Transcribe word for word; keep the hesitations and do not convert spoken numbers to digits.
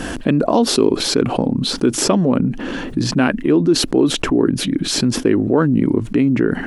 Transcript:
And also, said Holmes, that someone is not ill-disposed towards you, since they warn you of danger.